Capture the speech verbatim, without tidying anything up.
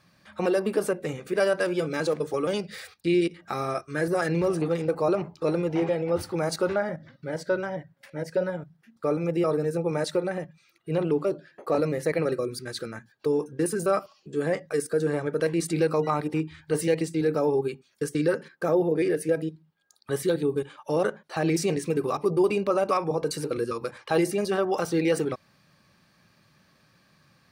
हम अलग भी कर सकते हैं। फिर आ जाता है भैया मैच ऑफ द फॉलोइंग कि match the animals given in the column, column में दिए गए एनिमल्स को मैच करना है, मैच करना है, मैच करना है, कॉलम में दिए ऑर्गेनिज्म को मैच करना है इन अ लोकल कॉलम में, सेकंड वाले कॉलम से मैच करना है। तो दिस इज द जो है इसका जो है हमें पता है कि स्टीलर काऊ कहाँ की थी, रसिया की स्टीलर काऊ हो गई, स्टीलर काऊ हो गई रसिया की, रसिया की हो गई। और थाईलेशियन, इसमें देखो आपको दो तीन पता है तो आप बहुत अच्छे से कर ले जाओगे। थाईलेशियन जो है वो ऑस्ट्रेलिया से बिलोंग